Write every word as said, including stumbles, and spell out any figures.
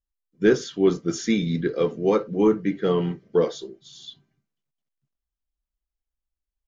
This was the seed of what would become Brussels.